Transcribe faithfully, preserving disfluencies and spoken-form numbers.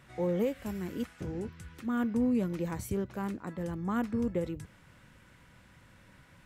Oleh karena itu, madu yang dihasilkan adalah madu dari